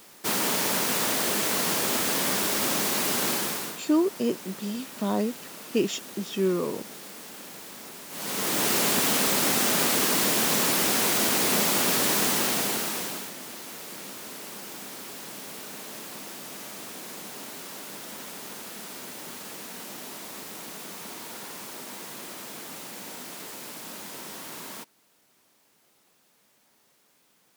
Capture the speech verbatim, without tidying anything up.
Q eight B five H zero.